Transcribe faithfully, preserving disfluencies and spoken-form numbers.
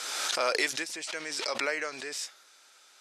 uh, if this system is applied on this